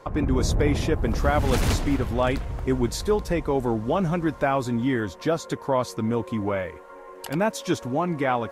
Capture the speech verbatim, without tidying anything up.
Hop into a spaceship and travel at the speed of light, it would still take over one hundred thousand years just to cross the Milky Way. And that's just one galaxy.